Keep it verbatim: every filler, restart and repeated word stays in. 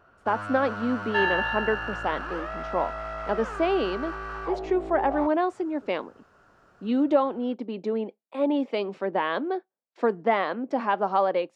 That's not you being one hundred percent in control. Now, the same is true for everyone else in your family. You don't need to be doing anything for them, for them to have the holiday experience